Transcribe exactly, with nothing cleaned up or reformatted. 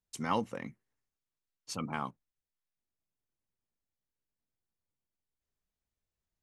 smell thing somehow.